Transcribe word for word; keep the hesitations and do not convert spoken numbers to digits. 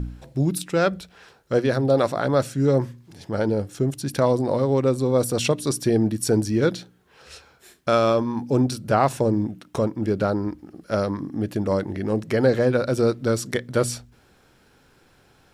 gebootstrapped, weil wir haben dann auf einmal für, ich meine, fünfzigtausend Euro oder sowas das Shopsystem lizenziert. Ähm, und davon konnten wir dann ähm, mit den Leuten gehen. Und generell, also das, das